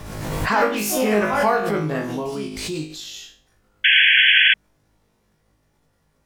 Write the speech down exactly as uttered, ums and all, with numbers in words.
How do we stand apart from them when we teach